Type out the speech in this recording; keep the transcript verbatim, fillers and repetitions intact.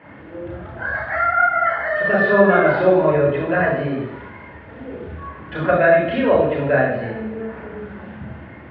Tukasoma masomo ya uchungaji, tukabarikiwa uchungaji.